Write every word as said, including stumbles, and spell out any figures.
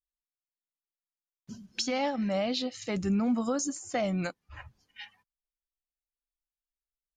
Pierre Meige fait de nombreuses scènes.